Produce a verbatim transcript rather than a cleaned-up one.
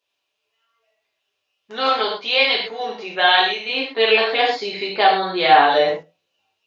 Non ottiene punti validi per la classifica mondiale.